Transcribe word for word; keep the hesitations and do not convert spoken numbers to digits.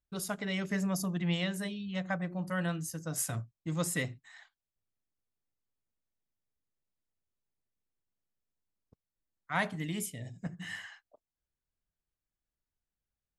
Eu, só que daí eu fiz uma sobremesa e acabei contornando a situação. E você? Ai, que delícia!